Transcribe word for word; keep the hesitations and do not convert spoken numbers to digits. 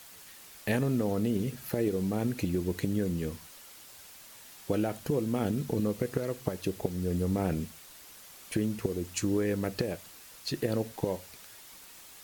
En ononi fairo man kiyubo ki nyonyo. Walak tuol man onope twero pacho kom nyonyo man. Chwiny tuolo chue matek, chi en okok.